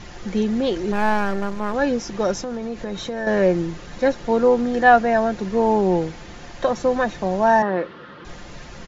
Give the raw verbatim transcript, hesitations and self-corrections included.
They make lah, Lama. Why you got so many questions? Just follow me lah where I want to go. Talk so much for what?